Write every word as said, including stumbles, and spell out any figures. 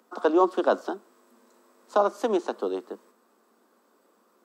اليوم في غزة صارت سيمي ساتوريتد.